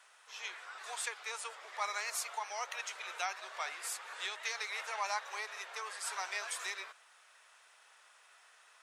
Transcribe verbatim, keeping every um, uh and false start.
Com certeza o paranaense com a maior credibilidade no país, e eu tenho a alegria de trabalhar com ele, de ter os ensinamentos dele.